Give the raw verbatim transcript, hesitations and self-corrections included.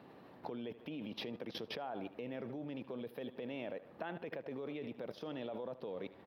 collettivi, centri sociali, energumeni con le felpe nere, tante categorie di persone e lavoratori